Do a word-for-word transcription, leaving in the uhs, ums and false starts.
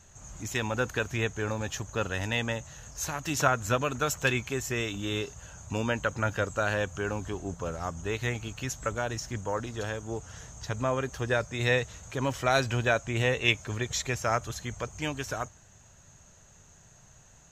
इसे मदद करती है पेड़ों में छुपकर रहने में। साथ ही साथ ज़बरदस्त तरीके से ये मूवमेंट अपना करता है पेड़ों के ऊपर। आप देख रहे हैं कि किस प्रकार इसकी बॉडी जो है वो छद्मावृत हो जाती है, कैमोफ्लेज्ड हो जाती है एक वृक्ष के साथ, उसकी पत्तियों के साथ।